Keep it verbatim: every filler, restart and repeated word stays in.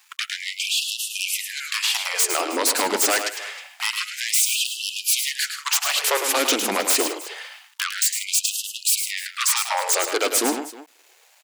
Ist nach Moskau gezeigt. Sprechen von Falschinformationen. Was sagt er dazu?